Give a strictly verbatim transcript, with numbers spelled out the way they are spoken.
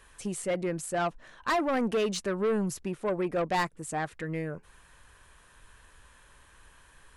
He said to himself, I will engage the rooms before we go back this afternoon.